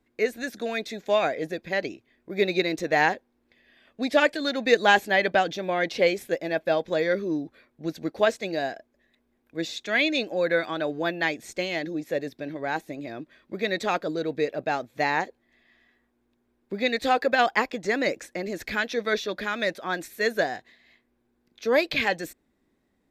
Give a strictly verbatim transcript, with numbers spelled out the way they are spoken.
Is this going too far? Is it petty? We're going to get into that. We talked a little bit last night about Ja'Marr Chase, the N F L player who was requesting a restraining order on a one-night stand who he said has been harassing him. We're going to talk a little bit about that. We're going to talk about academics and his controversial comments on S Z A. Drake had to